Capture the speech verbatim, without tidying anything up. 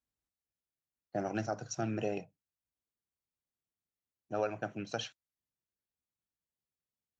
كان الاغنيه اعتقد اسمها المرايه، اللي هو لما كان في المستشفى.